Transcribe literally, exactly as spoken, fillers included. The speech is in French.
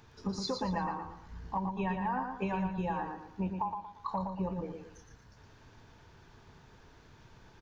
au Suriname, en Guyana et en Guyane, mais pas confirmé.